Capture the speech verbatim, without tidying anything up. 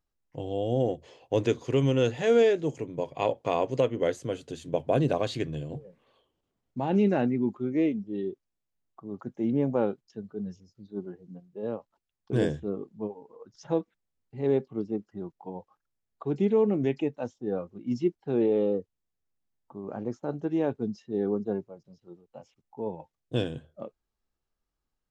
어, 어, 근데 그러면은 해외에도 그럼 막 아, 아까 아부다비 말씀하셨듯이 막 많이 나가시겠네요. 예. 많이는 아니고 그게 이제 그 그때 이명박 정권에서 수주를 했는데요. 네. 그래서 뭐 첫 해외 프로젝트였고 그 뒤로는 몇 개 땄어요. 그 이집트의 그 알렉산드리아 근처에 원자력 발전소도 땄었고 네. 어,